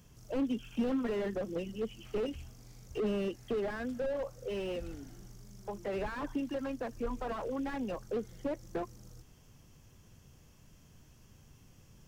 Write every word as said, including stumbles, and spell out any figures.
en diciembre del dos mil dieciséis, eh, quedando eh, postergada su implementación para un año, excepto